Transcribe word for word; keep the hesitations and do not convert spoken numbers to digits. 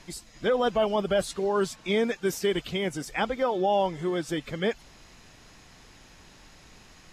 They're led by one of the best scorers in the state of Kansas, Abigail Long, who is a commit